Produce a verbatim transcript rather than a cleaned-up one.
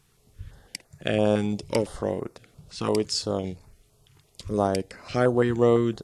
and off-road. So it's um, like highway road